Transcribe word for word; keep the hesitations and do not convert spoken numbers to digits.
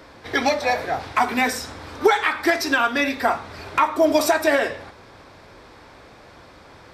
Agnes, where are catching in America? A Congo Sate.